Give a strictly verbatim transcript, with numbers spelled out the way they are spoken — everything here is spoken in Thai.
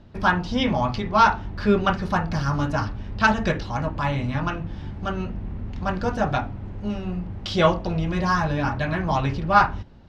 ฟันที่หมอคิดว่าคือมันคือฟันกรามมาจ้ะถ้าถ้าเกิดถอนออกไปอย่างเงี้ยมันมันมันก็จะแบบอืมเคี้ยวตรงนี้ไม่ได้เลยอ่ะดังนั้นหมอเลยคิดว่า